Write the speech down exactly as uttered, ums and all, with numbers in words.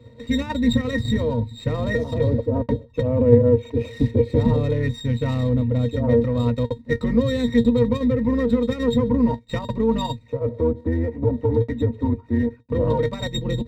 Chinardi, ciao Alessio. Ciao Alessio. Ciao, ciao ragazzi. Ciao Alessio, ciao, un abbraccio, ciao. Ben trovato. E con noi anche Super Bomber Bruno Giordano. Ciao Bruno. Ciao Bruno. Ciao a tutti, buon pomeriggio a tutti. Bruno, ciao. Preparati pure tu.